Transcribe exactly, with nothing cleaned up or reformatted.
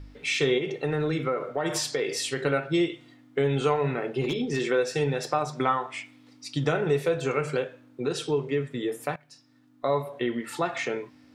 shade, and then leave a white space. Je vais colorier une zone grise et je vais laisser un espace blanche, ce qui donne l'effet du reflet. This will give the effect of a reflection